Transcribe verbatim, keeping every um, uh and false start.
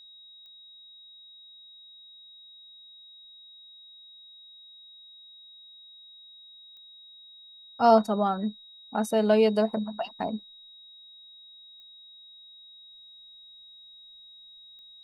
اه طبعا، عسل الابيض ده بحبه في اي حاجه.